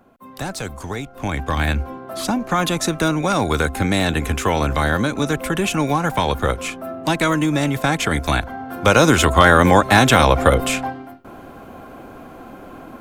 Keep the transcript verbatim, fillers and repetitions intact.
That's a great point, Brian. Some projects have done well with a command and control environment with a traditional waterfall approach, like our new manufacturing plant. But others require a more agile approach.